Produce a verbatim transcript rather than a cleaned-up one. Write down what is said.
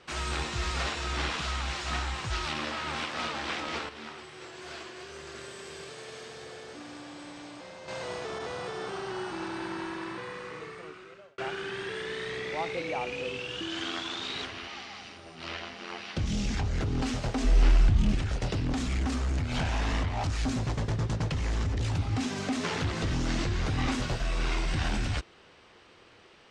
O anche gli alberi.